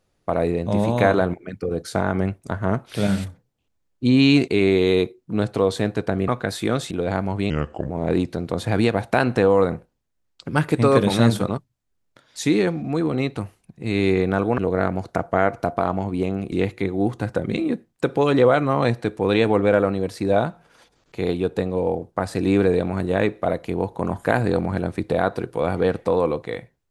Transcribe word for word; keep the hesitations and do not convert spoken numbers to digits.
para identificarla al Oh, momento de examen. Ajá. claro. Y eh, nuestro docente también en ocasión, si lo dejamos bien acomodadito, entonces había bastante orden. Más que Qué todo con eso, interesante. ¿no? Sí, es muy bonito. Eh, en algunos lográbamos tapar, tapábamos bien y es que gustas también. Yo te puedo llevar, ¿no? Este, podría volver a la universidad, que yo tengo pase libre, digamos, allá y para que vos conozcas, digamos, el anfiteatro y puedas ver todo lo que,